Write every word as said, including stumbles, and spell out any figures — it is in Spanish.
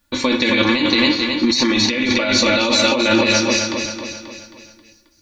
Fue anteriormente un cementerio para soldados holandeses.